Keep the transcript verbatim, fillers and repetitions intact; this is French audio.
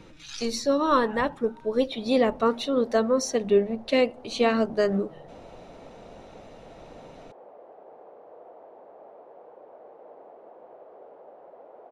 Il se rend à Naples pour étudier la peinture, notamment celle de Luca Giordano.